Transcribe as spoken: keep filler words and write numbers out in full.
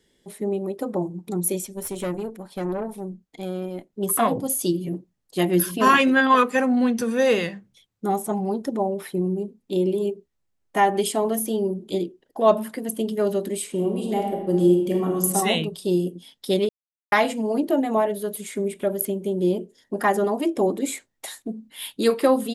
Um filme muito bom. Não sei se você já viu, porque é novo. É Missão Oh. Impossível. Já viu esse filme? Ai, não, eu quero muito ver. Nossa, muito bom o filme. Ele tá deixando assim. Ele... Óbvio que você tem que ver os outros filmes, né, pra poder ter uma noção do Sim. que, que ele traz muito a memória dos outros filmes pra você entender. No caso, eu não vi todos. E o que eu vi